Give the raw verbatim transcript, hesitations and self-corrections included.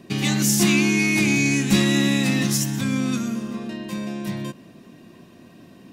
can see this through.